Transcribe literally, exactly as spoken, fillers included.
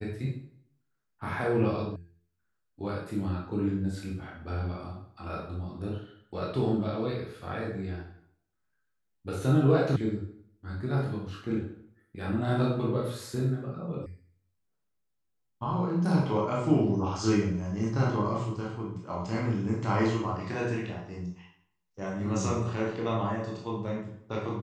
حياتي هاحاول أقضّي وقتي مع كل الناس اللي باحبها بقى على قد ما أقدر، وقتهم بقى واقف عادي يعني. بس أنا الوقت كده، ما كده هتبقى مشكلة، يعني أنا قاعد أكبر بقى في السِن بقى والّا إيه؟ ما هو أنت هتوقّفه لحظيًا، يعني أنت هتوقّفه تاخد أو تعمل اللي أنت عايزه وبعد كده ترجع تاني، يعني مثلًا إمم. تخيّل كده معايا تدخل بنك تاخد